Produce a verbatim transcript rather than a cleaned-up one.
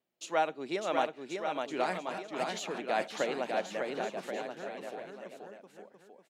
Radical healing. I'm like, dude, I, dude, I just heard a guy pray like I've never, like I've never, like I've never before.